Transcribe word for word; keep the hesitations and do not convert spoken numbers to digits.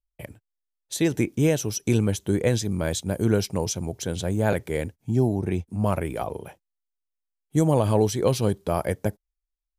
Silti Jeesus ilmestyi ensimmäisenä ylösnousemuksensa jälkeen juuri Marialle. Jumala halusi osoittaa, että